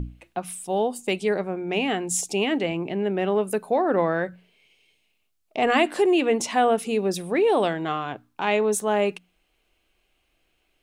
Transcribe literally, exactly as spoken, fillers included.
a full figure of a man standing in the middle of the corridor. And I couldn't even tell if he was real or not. I was like,